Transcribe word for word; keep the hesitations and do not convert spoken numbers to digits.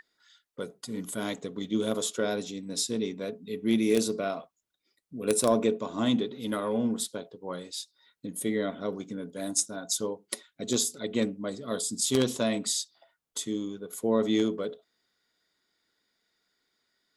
but in fact that we do have a strategy in the city that it really is about, well, let's all get behind it in our own respective ways and figure out how we can advance that. So I just, again, my our sincere thanks to the four of you, but